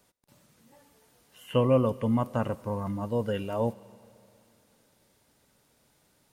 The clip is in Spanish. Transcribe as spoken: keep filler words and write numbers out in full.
Sólo el autómata reprogramado de la Op.